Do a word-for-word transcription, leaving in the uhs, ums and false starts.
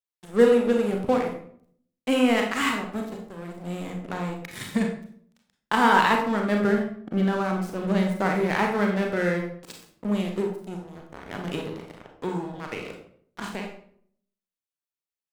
really, really important. And I have a bunch of stories, man. Like, uh, I can remember, you know what, I'm just going to go ahead and start here. I can remember when, ooh, excuse me, I'm sorry, I'm going to edit it. Ooh, my bad. Okay.